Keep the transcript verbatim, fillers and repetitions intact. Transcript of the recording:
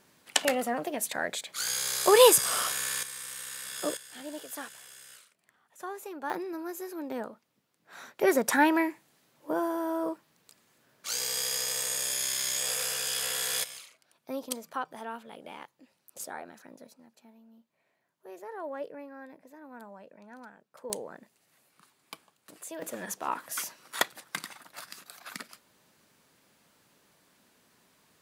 Here it is. I don't think it's charged. Oh, it is! Oh, how do you make it stop? It's all the same button. Then what's this one do? There's a timer. Whoa. And you can just pop the head off like that. Sorry, my friends are Snapchatting me. Wait, is that a white ring on it? Because I don't want a white ring. I want a cool one. Let's see what's in this box.